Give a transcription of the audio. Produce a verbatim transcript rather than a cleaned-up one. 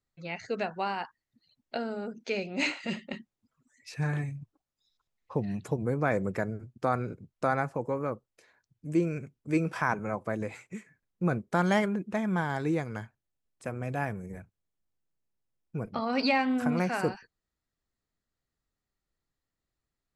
อย่างเงี้ยคือแบบว่าเออเก่ง ใช่ผมผมไม่ไหวเหมือนกันตอนตอนนั้นผมก็แบบวิ่งวิ่งผ่านมันออกไปเลยเหมือนตอนแรกได้มาหรือยังนะจำไม่ได้เหมือนกันเหมือนอ๋อยังครั้งแรกค่ะสุด